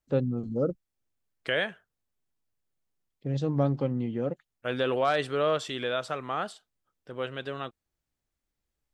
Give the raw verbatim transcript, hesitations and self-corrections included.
¿En New York? ¿Qué? ¿Tienes un banco en New York? El del Wise, bro, si le das al más, te puedes meter una